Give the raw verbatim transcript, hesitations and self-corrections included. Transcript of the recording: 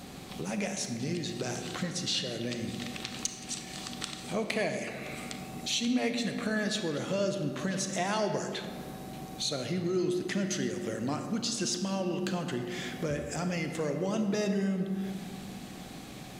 Well, I got some news about Princess Charlene. Okay, she makes an appearance with her husband, Prince Albert. So he rules the country over there, which is a small little country. But I mean, for a one-bedroom